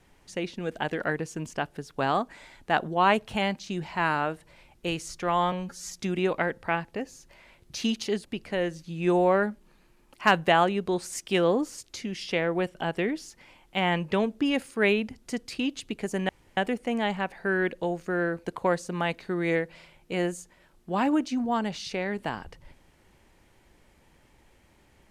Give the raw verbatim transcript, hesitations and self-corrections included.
with other artists and stuff as well, that why can't you have a strong studio art practice, teach is because you're have valuable skills to share with others, and don't be afraid to teach, because another thing I have heard over the course of my career is, why would you want to share that?